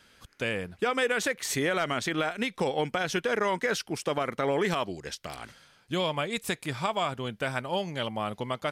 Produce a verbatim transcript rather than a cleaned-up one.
Ja meidän seksielämä, sillä Niko on päässyt eroon keskustavartalon lihavuudestaan. Joo, mä itsekin havahduin tähän ongelmaan, kun mä